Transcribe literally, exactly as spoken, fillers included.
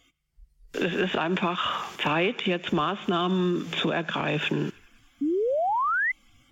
Es ist einfach Zeit, jetzt Maßnahmen zu ergreifen.